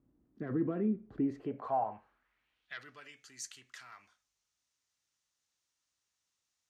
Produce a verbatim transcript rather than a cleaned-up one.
Everybody, please keep calm. Everybody, please keep calm.